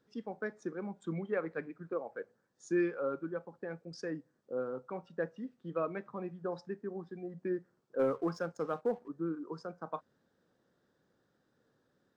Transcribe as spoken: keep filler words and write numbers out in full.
L'objectif, en fait, c'est vraiment de se mouiller avec l'agriculteur, en fait. C'est euh, de lui apporter un conseil euh, quantitatif qui va mettre en évidence l'hétérogénéité euh, au sein de ses apports, de, au sein de sa partie.